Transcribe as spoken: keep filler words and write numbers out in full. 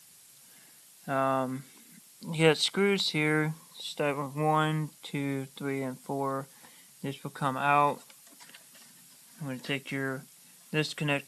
Um, you got screws here. Step one, two, three, and four. This will come out. I'm going to take your this connector